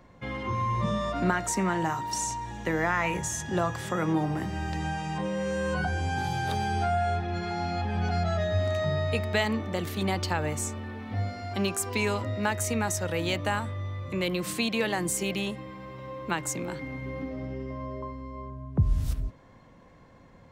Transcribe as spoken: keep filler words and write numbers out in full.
Maxima laughs. Their eyes lock for a moment. Ik ben Delfina Chavez. En ik speel Maxima Sorrelleta in de new Videoland serie Maxima.